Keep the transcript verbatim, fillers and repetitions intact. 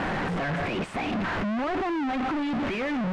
surfacing. More than likely, they're